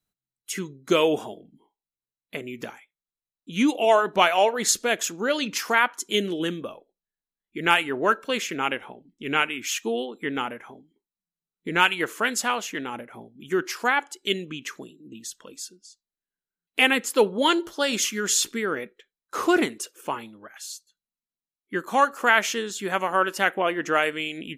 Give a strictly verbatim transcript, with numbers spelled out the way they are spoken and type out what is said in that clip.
to go home and you die. You are, by all respects, really trapped in limbo. You're not at your workplace, you're not at home. You're not at your school, you're not at home. You're not at your friend's house, you're not at home. You're trapped in between these places. And it's the one place your spirit couldn't find rest. Your car crashes, you have a heart attack while you're driving, you